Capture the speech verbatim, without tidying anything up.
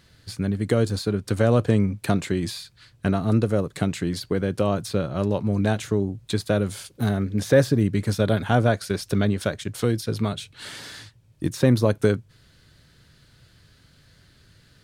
And then if you go to sort of developing countries and undeveloped countries where their diets are a lot more natural just out of um, necessity because they don't have access to manufactured foods as much, it seems like the